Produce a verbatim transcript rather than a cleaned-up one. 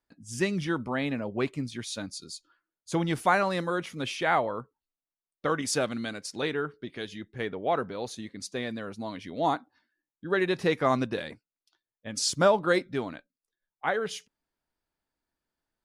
zings your brain and awakens your senses. So when you finally emerge from the shower thirty-seven minutes later, because you pay the water bill so you can stay in there as long as you want, you're ready to take on the day and smell great doing it. Irish